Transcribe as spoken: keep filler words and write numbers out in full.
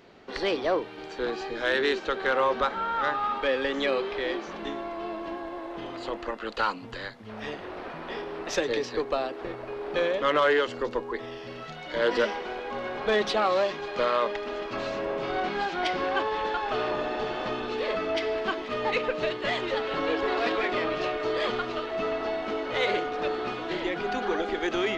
Sveglia, oh. Sì, sì, hai visto che roba? Eh? Belle gnocche, sì. Sono proprio tante, eh. eh sai sì, che sì. scopate? Eh? No, no, io scopo qui. Eh già. Beh, ciao, eh. Ciao. Ehi, vedi anche tu quello che vedo io.